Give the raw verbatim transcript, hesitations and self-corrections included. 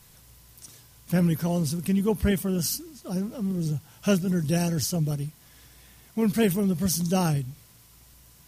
Family called and said, can you go pray for this? I remember it was a husband or dad or somebody. I went and prayed for him. The person died.